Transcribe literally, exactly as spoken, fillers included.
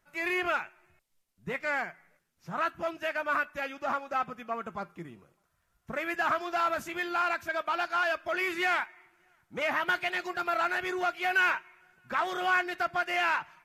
කිරීම දෙක සරත් පොන්සේක මහත්තයා යුද හමුදාපති බවට පත් කිරීම. ත්‍රිවිධ හමුදාව සිවිල් ආරක්ෂක බලකාය පොලිසිය මේ හැම කෙනෙකුටම රණවිරුව කියන ගෞරවාන්විත පදය